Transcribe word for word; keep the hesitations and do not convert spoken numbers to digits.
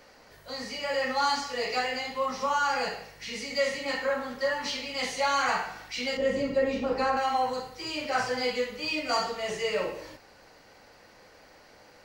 În zilele noastre care ne înconjoară și zi de zi ne frământăm și vine seara și ne trezim că nici măcar n-am avut timp ca să ne gândim la Dumnezeu.